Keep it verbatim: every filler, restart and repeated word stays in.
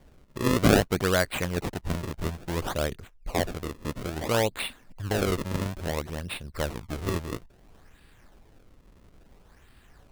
move in the direction if it continues to improve a site of positive future results, and better intelligence and present behavior.